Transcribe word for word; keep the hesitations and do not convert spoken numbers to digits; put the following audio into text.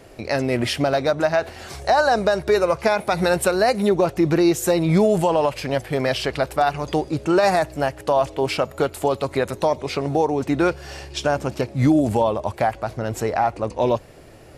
ennél is melegebb lehet. Ellenben például a Kárpát-medence legnyugatibb részein jóval alacsonyabb hőmérséklet várható, itt lehetnek tartósabb kötfoltok, illetve tartósan borult idő, és láthatják jóval a Kárpát-medencei átlag alatt